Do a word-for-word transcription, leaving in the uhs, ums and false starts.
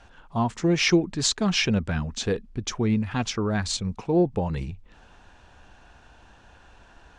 After a short discussion about it between Hatteras and Clawbonny,